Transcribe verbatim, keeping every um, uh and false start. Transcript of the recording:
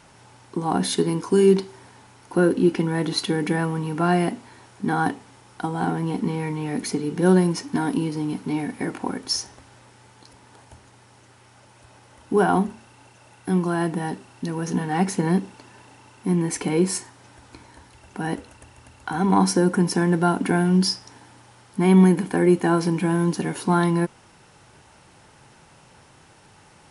laws should include, quote, you can register a drone when you buy it, not allowing it near New York City buildings, not using it near airports. Well, I'm glad that there wasn't an accident in this case, but I'm also concerned about drones, namely the thirty thousand drones that are flying over